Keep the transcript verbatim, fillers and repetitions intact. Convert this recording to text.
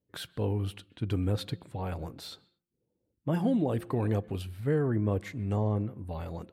exposed to domestic violence. My home life growing up was very much non-violent.